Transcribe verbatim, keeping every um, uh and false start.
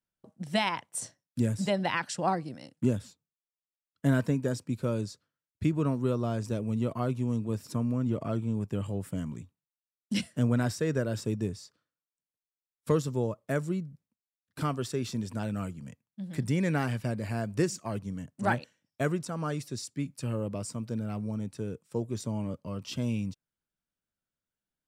that yes. than the actual argument. Yes. And I think that's because people don't realize that when you're arguing with someone, you're arguing with their whole family. And when I say that, I say this. First of all, every conversation is not an argument. Mm-hmm. Kadeen and I have had to have this argument. Right? right. Every time I used to speak to her about something that I wanted to focus on or, or change,